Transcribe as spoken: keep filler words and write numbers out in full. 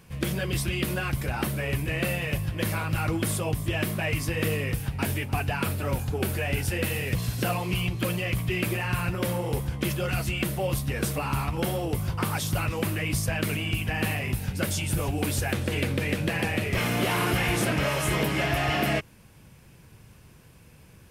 Když nemyslím na kraviny, nechám narůst sobě pejzy, ať vypadám trochu crazy. Zalomím to někdy k ránu, když dorazím pozdě z vlámu, a až stanu nejsem línej, začít znovu jsem tím vinnej. Já nejsem rozuměj.